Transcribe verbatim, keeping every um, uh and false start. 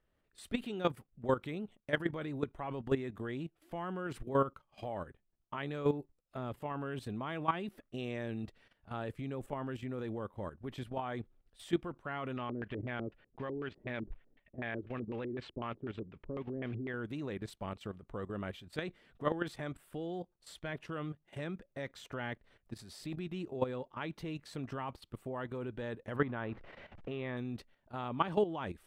Speaking of working, everybody would probably agree, farmers work hard. I know uh, farmers in my life, and uh, if you know farmers, you know they work hard, which is why super proud and honored to have Growers Hemp as one of the latest sponsors of the program here, the latest sponsor of the program, I should say. Growers Hemp Full Spectrum Hemp Extract. This is C B D oil. I take some drops before I go to bed every night, and uh, my whole life